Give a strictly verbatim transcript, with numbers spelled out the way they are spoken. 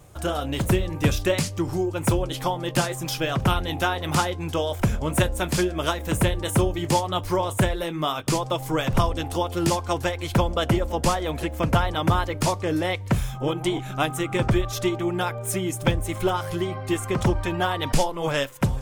Da nichts in dir steckt, du Hurensohn, ich komm mit Eisenschwert an in deinem Heidendorf und setz ein filmreifes Ende, so wie Warner Bros. L M A, God of Rap, hau den Trottel locker weg, ich komm bei dir vorbei und krieg von deiner Made Cock geleckt. Und die einzige Bitch, die du nackt siehst, wenn sie flach liegt, ist gedruckt in einem Pornoheft.